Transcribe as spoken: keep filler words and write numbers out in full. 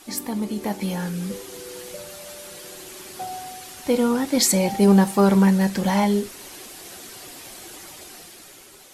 esta meditación, pero ha de ser de una forma natural,